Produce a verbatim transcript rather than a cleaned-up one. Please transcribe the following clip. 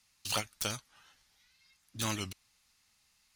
wracta dans le